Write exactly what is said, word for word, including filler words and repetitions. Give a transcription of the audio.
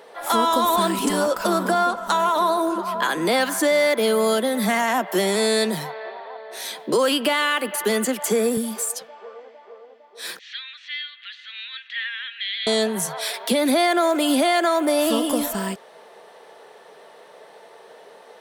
On you go on. I never said it wouldn't happen. Boy, you got expensive taste. Someone silver, someone diamonds. Can handle me, handle me. Vocal fight.